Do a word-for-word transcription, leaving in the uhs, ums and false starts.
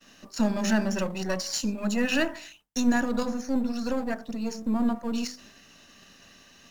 co możemy zrobić dla dzieci i młodzieży, i Narodowy Fundusz Zdrowia, który jest monopolistą